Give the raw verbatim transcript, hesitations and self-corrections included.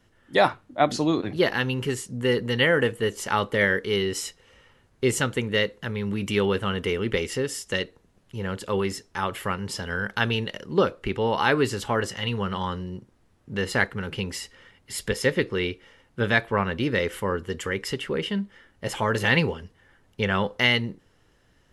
Yeah, absolutely. Yeah, I mean, because the, the narrative that's out there is is something that, I mean, we deal with on a daily basis, that, you know, it's always out front and center. I mean, look, people, I was as hard as anyone on the Sacramento Kings, specifically Vivek Ranadive, for the Drake situation, as hard as anyone, you know, and